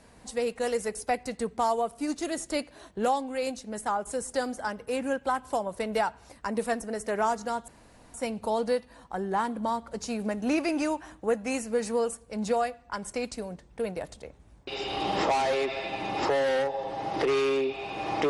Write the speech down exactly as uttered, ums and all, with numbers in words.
vehicle is expected to power futuristic long-range missile systems and aerial platform of India. And Defence Minister Rajnath Singh called it a landmark achievement. Leaving you with these visuals. Enjoy and stay tuned to India Today. Five, four, three,